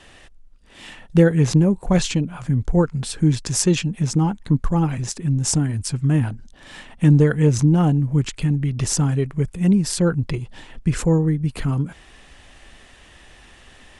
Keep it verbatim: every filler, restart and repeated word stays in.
There is no question of importance whose decision is not comprised in the science of man, and there is none which can be decided with any certainty before we become